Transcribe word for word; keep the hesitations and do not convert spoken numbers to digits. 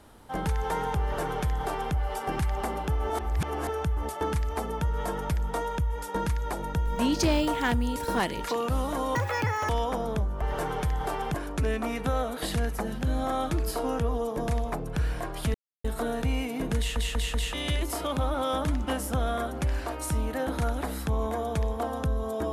دیجی حمید خارجی. نمیبخشه دلم تو رو، یه غریب ششششی تو هم بزن زیر حرفا.